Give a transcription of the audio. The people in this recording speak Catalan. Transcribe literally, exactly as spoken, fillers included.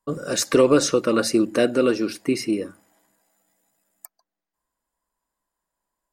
Es troba sota la Ciutat de la Justícia.